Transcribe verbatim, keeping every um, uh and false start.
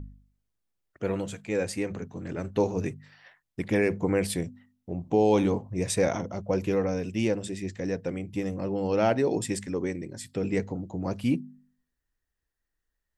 pero uno se queda siempre con el antojo de, de querer comerse un pollo, ya sea a, a cualquier hora del día. No sé si es que allá también tienen algún horario o si es que lo venden así todo el día como, como aquí.